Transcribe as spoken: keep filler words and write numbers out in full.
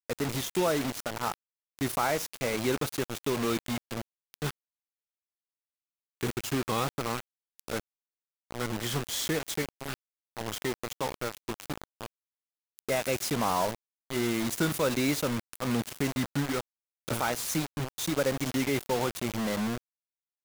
at den historievis, han har, det faktisk kan hjælpe os til at forstå noget i Bibelen. Ja. Det betyder også noget, at man ligesom ser tingene, og måske forstår deres kultur. Ja, rigtig meget. Øh, I stedet for at læse om, om nogle tilfældige byer, så faktisk se, se, hvordan de ligger i forhold til hinanden.